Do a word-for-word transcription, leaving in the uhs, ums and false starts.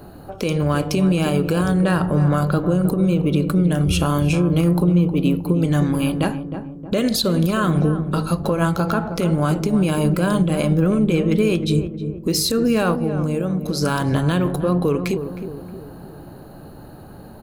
Kapiteni wa ttiimu ya Uganda omu mwaka gw'enkumi ibiri ikumi na mushanju n'enkumi ibiri ikumi na mwenda, Dennis Onyango akakora nka kapiteni wa ttiimu ya Uganda emirundi ebiri egi kwesya obu yahumwire omu kuzaana nari kuba goalkeeper.